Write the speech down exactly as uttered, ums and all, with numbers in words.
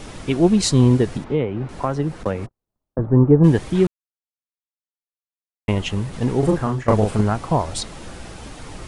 it will be seen that the A positive plate has been given the theoretical expansion and overcome trouble from that cause.